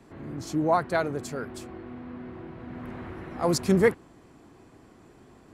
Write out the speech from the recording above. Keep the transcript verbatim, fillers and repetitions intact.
And she walked out of the church. I was convicted.